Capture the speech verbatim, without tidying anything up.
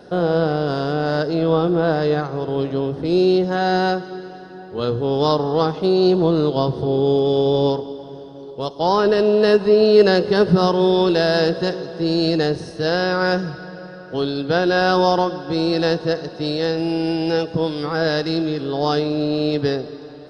وما يعرج فيها وهو الرحيم الغفور. وقال الذين كفروا لا تأتينا الساعة قل بلى وربي لتأتينكم عالم الغيب